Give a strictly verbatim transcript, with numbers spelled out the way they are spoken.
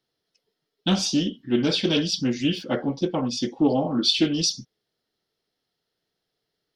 Ainsi, le nationalisme juif a compté parmi ses courants le sionisme.